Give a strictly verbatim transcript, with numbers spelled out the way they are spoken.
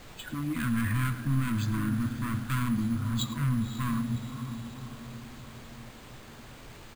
Two and a half years there before finding his own son.